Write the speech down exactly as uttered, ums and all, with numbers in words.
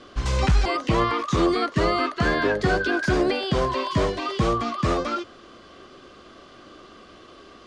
Le gars qui ne peut pas talking to me.